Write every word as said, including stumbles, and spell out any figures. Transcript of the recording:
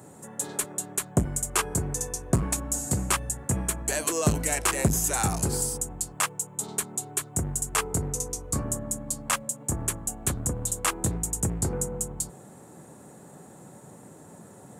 Bevelo got that sauce.